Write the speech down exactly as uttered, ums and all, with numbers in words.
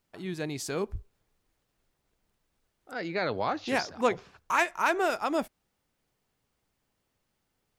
use any soap. Uh, you gotta wash yourself. Yeah, look, I, I'm a I'm a